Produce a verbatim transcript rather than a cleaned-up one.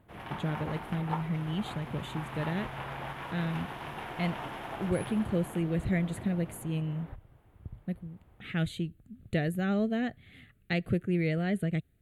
good job at like finding her niche, like what she's good at, um, and working closely with her and just kind of like seeing like how she does all of that. I quickly realized like I